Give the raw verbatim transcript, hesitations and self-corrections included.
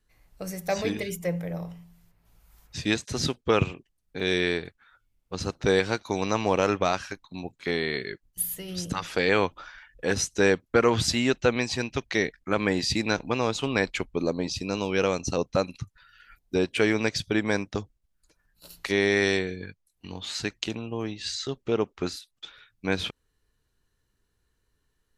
O sea, está muy Sí, triste, pero sí está súper, eh, o sea, te deja con una moral baja, como que está sí, feo. Este, pero sí, yo también siento que la medicina, bueno, es un hecho, pues la medicina no hubiera avanzado tanto. De hecho, hay un experimento que no sé quién lo hizo, pero pues me